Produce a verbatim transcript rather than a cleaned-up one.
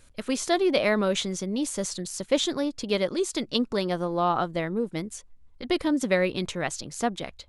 If we study the air motions in these systems sufficiently to get at least an inkling of the law of their movements, it becomes a very interesting subject.